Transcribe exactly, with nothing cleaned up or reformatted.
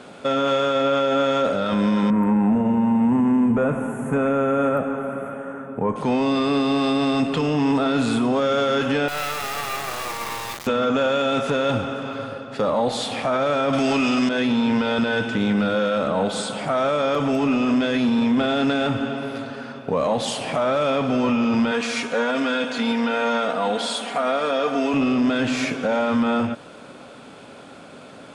منبثا وكنتم أزواجا ثلاثة فأصحاب الميمنة ما أصحاب الميمنة وأصحاب المشأمة ما أصحاب المشأمة